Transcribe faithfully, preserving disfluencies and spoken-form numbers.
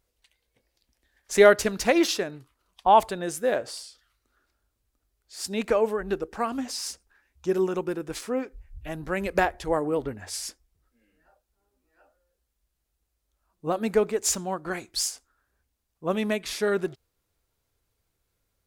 See, our temptation often is this. Sneak over into the promise, get a little bit of the fruit, and bring it back to our wilderness. Let me go get some more grapes. Let me make sure the